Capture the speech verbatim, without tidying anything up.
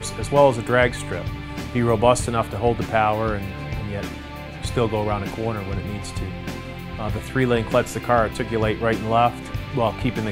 as well as a drag strip. Be robust enough to hold the power and, and yet still go around a corner when it needs to. Uh, the three-lane Kletz the car articulate right and left while keeping the